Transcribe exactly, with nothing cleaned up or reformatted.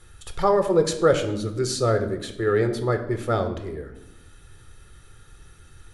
Most powerful expressions of this side of experience might be found here.